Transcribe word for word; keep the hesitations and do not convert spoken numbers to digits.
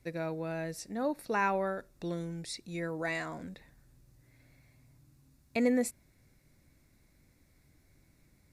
ago was no flower blooms year round. And in this